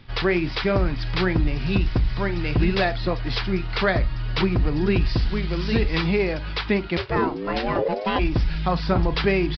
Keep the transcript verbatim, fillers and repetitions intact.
Raise guns, bring the heat, bring the heat. Relapse off the street crack, we release. We release. Sitting here thinking about my days, how summer babes